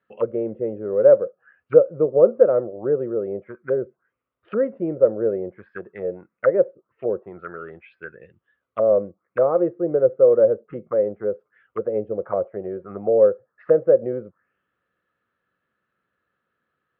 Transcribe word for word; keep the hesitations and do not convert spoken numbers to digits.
a game changer or whatever. The the ones that I'm really, really interested, there's three teams I'm really interested in. I guess four teams I'm really interested in. Um, now, obviously, Minnesota has piqued my interest with the Angel McCoughtry news, and the more, since that news